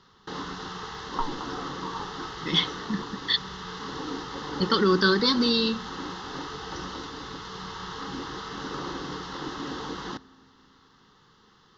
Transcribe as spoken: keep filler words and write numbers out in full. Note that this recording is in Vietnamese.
Thì cậu đố tớ tiếp đi.